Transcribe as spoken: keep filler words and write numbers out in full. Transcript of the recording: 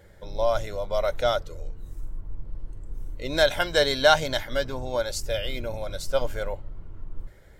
الله وبركاته. إن الحمد لله نحمده ونستعينه ونستغفره